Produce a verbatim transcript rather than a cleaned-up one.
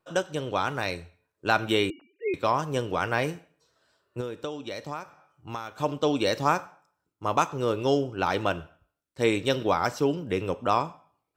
đất nhân quả này, làm gì thì có nhân quả nấy. Người tu giải thoát mà không tu giải thoát, mà bắt người ngu lại mình, thì nhân quả xuống địa ngục đó.